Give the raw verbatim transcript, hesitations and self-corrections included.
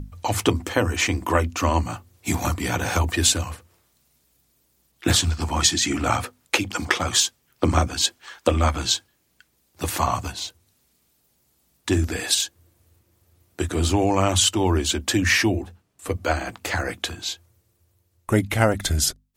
often perish in great drama. You won't be able to help yourself. Listen to the voices you love. Keep them close. The mothers, the lovers, the fathers. Do this, because all our stories are too short for bad characters. Great characters